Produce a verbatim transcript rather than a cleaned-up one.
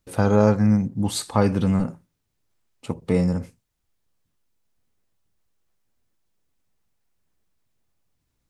Ferrari'nin bu Spider'ını çok beğenirim.